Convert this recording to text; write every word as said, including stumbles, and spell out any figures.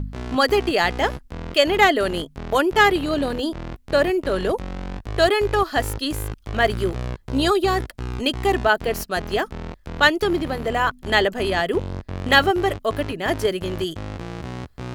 మొదటి ఆట కెనడాలోని ఒంటారియోలోని టొరంటోలో Toronto Huskies మరియు న్యూయార్క్ నిక్కర్ బాకర్స్ మధ్య పంతొమ్మిది వందల నలభై ఆరు నవంబర్ ఒకటిన జరిగింది.